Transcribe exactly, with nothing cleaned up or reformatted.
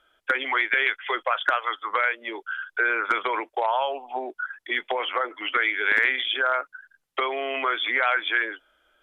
Tenho uma ideia que foi para as casas de banho de Douro Calvo e para os bancos da igreja, para umas viagens